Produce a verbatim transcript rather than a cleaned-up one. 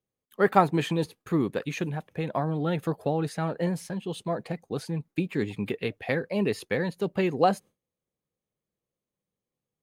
Raycon's mission is to prove that you shouldn't have to pay an arm and a leg for quality sound and essential smart tech listening features. You can get a pair and a spare and still pay less